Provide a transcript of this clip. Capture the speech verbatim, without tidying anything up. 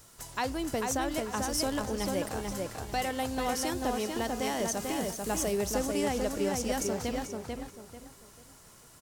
Algo impensable, Algo impensable hace solo hace unas, solo décadas. unas décadas. Pero la innovación, Pero la innovación también plantea, también plantea desafíos. desafíos. La ciberseguridad, la ciberseguridad y la privacidad, y la privacidad son temas. Son temas